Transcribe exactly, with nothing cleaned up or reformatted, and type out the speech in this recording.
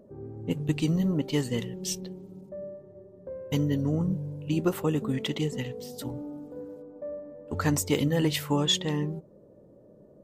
Wir beginnen mit dir selbst. Wende nun liebevolle Güte dir selbst zu. Du kannst dir innerlich vorstellen,